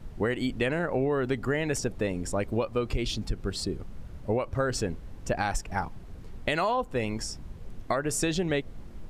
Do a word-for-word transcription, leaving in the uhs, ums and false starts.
where to eat dinner, or the grandest of things, like what vocation to pursue or what person to ask out. In all things, our decision making